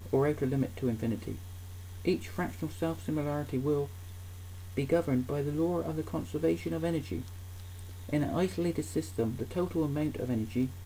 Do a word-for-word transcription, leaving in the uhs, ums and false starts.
or outer limit to infinity. Each fractional self-similarity will be governed by the law of the conservation of energy. In an isolated system, the total amount of energy